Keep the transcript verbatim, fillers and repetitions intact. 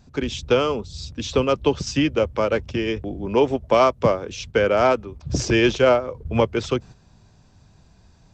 cristãos estão na torcida para que o novo Papa esperado seja uma pessoa